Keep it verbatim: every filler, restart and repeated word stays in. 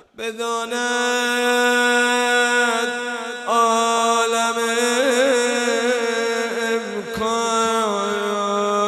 بداند عالم